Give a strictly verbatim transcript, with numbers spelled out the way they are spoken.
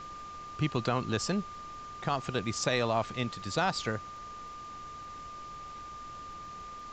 People don't listen, confidently sail off into disaster,